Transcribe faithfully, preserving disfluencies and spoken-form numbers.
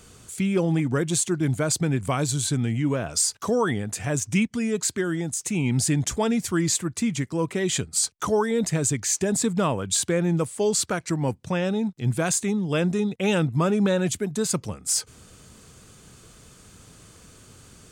Fee-only registered investment advisors in the U S, Corient has deeply experienced teams in twenty-three strategic locations. Corient has extensive knowledge spanning the full spectrum of planning, investing, lending, and money management disciplines.